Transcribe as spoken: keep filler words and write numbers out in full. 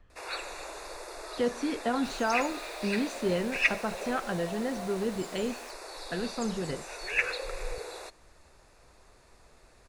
Kathy Earnshaw, une lycéenne, appartient à la jeunesse dorée des Heights à Los Angeles.